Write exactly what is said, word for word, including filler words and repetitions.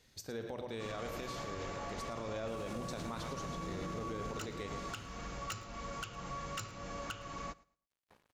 Este deporte a veces eh, que está rodeado de muchas más cosas que el propio deporte que